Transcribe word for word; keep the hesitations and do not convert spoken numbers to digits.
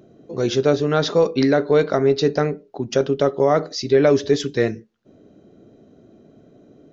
Gaixotasun asko hildakoek ametsetan kutsatutakoak zirela uste zuten.